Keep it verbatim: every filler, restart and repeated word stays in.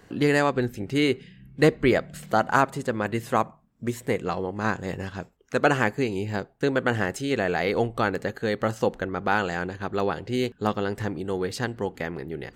เรียกได้ว่าเป็นสิ่งที่ได้เปรียบสตาร์ทอัพที่จะมา disrupt business เรามากๆเลยนะครับแต่ปัญหาคืออย่างนี้ครับซึ่งเป็นปัญหาที่หลายๆองค์กรอาจจะเคยประสบกันมาบ้างแล้วนะครับระหว่างที่เรากำลังทำ innovation program กันอยู่เนี่ย